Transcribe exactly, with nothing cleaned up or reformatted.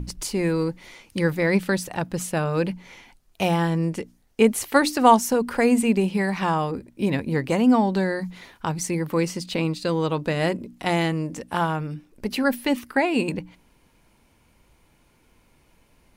to your very first episode. And it's, first of all, so crazy to hear how, you know, you're getting older. Obviously, your voice has changed a little bit. And um, but you're a fifth grade.